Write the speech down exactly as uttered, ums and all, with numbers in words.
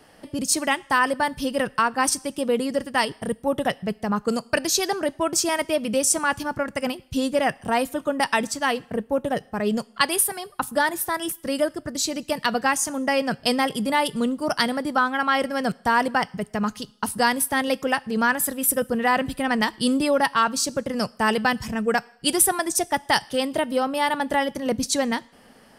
പിരിച്ചുവിടാൻ താലിബാൻ ഭീകരർ ആകാശത്തേക്ക് വെടിയുതിർത്തതായി റിപ്പോർട്ടുകൾ വ്യക്തമാക്കുന്നു. പ്രതിഷേധം റിപ്പോർട്ട് ചെയ്യാനെത്തിയ വിദേശ മാധ്യമ പ്രവർത്തകനെ ഭീകരർ റൈഫിൾ കൊണ്ട് അടിച്ചതായും റിപ്പോർട്ടുകൾ പറയുന്നു. അതേസമയം അഫ്ഗാനിസ്ഥാനിൽ സ്ത്രീകൾക്ക് പ്രതിഷേധിക്കാൻ അവകാശമുണ്ടെന്നും എന്നാൽ ഇതിനായി മുൻകൂർ അനുമതി വാങ്ങണമായിരുന്നുവെന്നും താലിബാൻ വ്യക്തമാക്കി. അഫ്ഗാനിസ്ഥാനിലേക്കുള്ള വിമാന സർവീസുകൾ പുനരാരംഭിക്കണമെന്ന് ഇന്ത്യയോട് ആവശ്യപ്പെട്ടിരുന്നു താലിബാൻ ഭരണകൂടം. ഇതു സംബന്ധിച്ച കത്ത് കേന്ദ്ര വ്യോമയാന മന്ത്രാലയത്തിന് ലഭിച്ചുവെന്ന്